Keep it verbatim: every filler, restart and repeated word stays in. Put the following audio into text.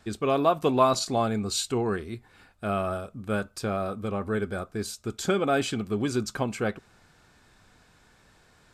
is, but I love the last line in the story uh, that uh, that I've read about this. The termination of the Wizards contract